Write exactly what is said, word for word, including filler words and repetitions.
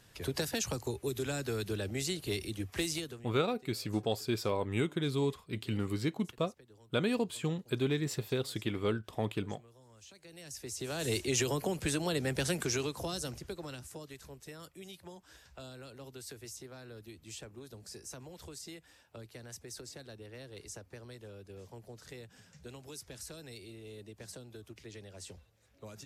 Tout à fait, je crois qu'au-delà de, de la musique et, et du plaisir de... On verra que si vous pensez savoir mieux que les autres et qu'ils ne vous écoutent pas, la meilleure option est de les laisser faire ce qu'ils veulent tranquillement. Chaque année à ce festival et, et je rencontre plus ou moins les mêmes personnes que je recroise un petit peu comme à la Foire du trente et un uniquement euh, lors de ce festival du, du Chablouz. Donc ça montre aussi euh, qu'il y a un aspect social là derrière et, et ça permet de, de rencontrer de nombreuses personnes et, et des personnes de toutes les générations.